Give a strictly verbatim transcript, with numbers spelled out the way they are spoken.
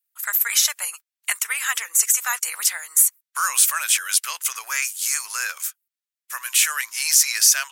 for free shipping and three hundred sixty-five day returns. Burrow's furniture is built for the way you live. From ensuring easy assembly